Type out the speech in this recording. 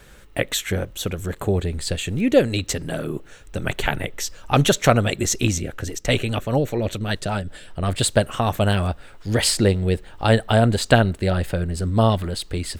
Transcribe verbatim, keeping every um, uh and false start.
extra sort of recording session. You don't need to know the mechanics. I'm just trying to make this easier because it's taking up an awful lot of my time, and I've just spent half an hour wrestling with I, I understand the iPhone is a marvelous piece of